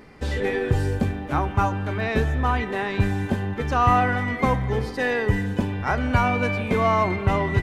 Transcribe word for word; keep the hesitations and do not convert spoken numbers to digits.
Now Malcolm is my name, guitar and vocals too, and now that you all know that